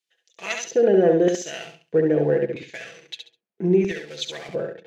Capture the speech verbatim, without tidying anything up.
Austin and Alyssa were nowhere to be found. Neither was Robert.